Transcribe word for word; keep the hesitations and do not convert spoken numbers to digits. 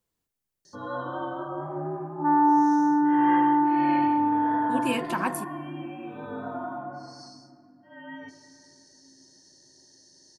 蝴蝶眨紧。